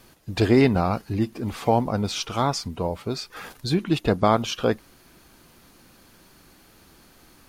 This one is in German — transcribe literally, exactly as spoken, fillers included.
Drehna liegt in Form eines Straßendorfes südlich der Bahnstreck